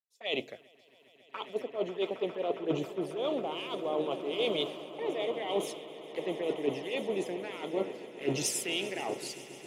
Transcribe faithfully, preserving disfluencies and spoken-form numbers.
atmosférica. Ah, você pode ver que a temperatura de fusão da água a um A T M é zero graus, que a temperatura de ebulição da água é de cem graus.